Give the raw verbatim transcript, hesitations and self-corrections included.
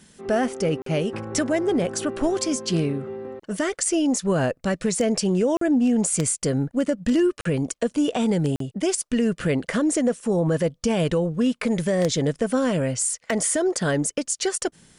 birthday cake to when the next report is due. Vaccines work by presenting your immune system with a blueprint of the enemy. This blueprint comes in the form of a dead or weakened version of the virus, and sometimes it's just a